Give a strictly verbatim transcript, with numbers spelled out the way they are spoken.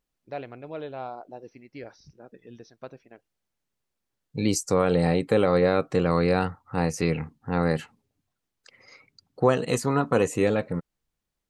Dale, mandémosle la- las definitivas, la de- el desempate final. Listo, vale, ahí te la voy a, te la voy a, a decir. A ver, ¿cuál es una parecida a la que